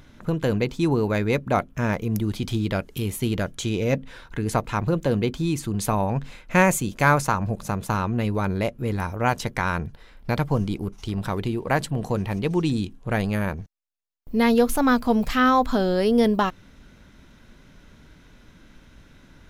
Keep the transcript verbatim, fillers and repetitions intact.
เพิ่มเติมได้ที่ ดับเบิลยู ดับเบิลยู ดับเบิลยู ดอท อาร์ เอ็ม ยู ที ที ดอท เอ ซี ดอท ที เอช หรือสอบถามเพิ่มเติมได้ที่ ศูนย์ สอง ห้า สี่ เก้า สาม หก สาม สาม ในวันและเวลาราชการณัฐพล ดีอุดทีมข่าววิทยุราชมงคลธัญบุรีรายงานนายกสมาคมข้าวเผยเงินบาท